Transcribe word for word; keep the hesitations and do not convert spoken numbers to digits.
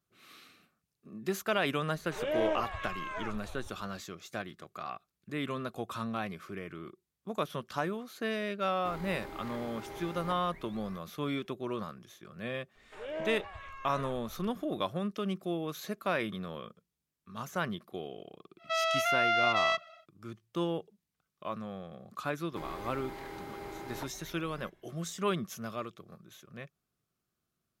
ですからいろんな人たちとこう会ったり、いろんな人たちと話をしたりとかで、いろんなこう考えに触れる。僕はその多様性がね、あの必要だなと思うのはそういうところなんですよね。で、あのその方が本当にこう世界のまさにこう色彩がぐっとあの解像度が上がると思います。で、そしてそれはね、面白いにつながると思うんですよね。